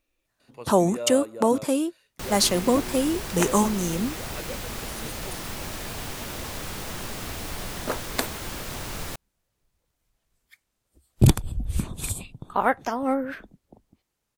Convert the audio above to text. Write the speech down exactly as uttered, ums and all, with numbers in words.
Thủ trước bố thí là sự bố thí bị ô nhiễm. Carter.